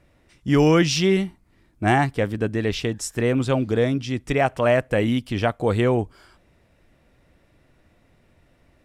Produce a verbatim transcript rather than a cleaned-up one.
E hoje, né, que a vida dele é cheia de extremos, é um grande triatleta aí que já correu